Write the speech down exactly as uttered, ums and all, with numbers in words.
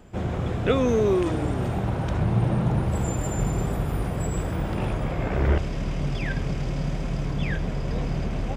Duh.